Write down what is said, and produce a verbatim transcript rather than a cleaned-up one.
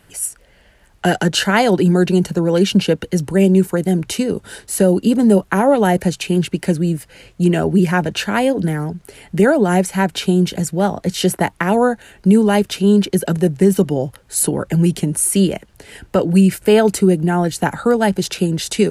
A, a child emerging into the relationship is brand new for them too. So even though our life has changed because we've, you know, we have a child now, their lives have changed as well. It's just that our new life change is of the visible sort and we can see it. But we fail to acknowledge that her life has changed too.